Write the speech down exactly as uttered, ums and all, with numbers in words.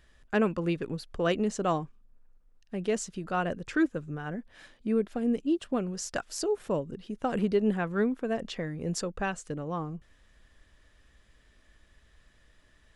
I don't believe it was politeness at all. I guess if you got at the truth of the matter, you would find that each one was stuffed so full that he thought he didn't have room for that cherry, and so passed it along.